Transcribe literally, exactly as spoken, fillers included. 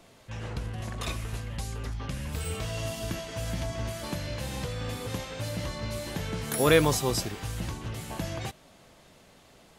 俺もそうする。